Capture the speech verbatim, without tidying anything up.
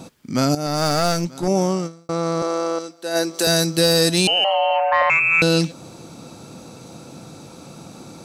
ما كنت تدري